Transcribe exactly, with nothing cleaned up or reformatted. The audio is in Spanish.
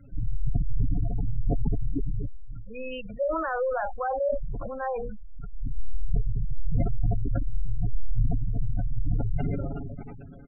Y tengo una duda, ¿cuál es una de ellas?